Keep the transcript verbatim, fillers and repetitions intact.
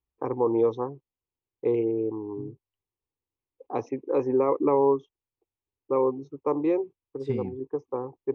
armoniosa. em, así, así la, la voz, la voz no está tan bien, pero si la Sí, música está,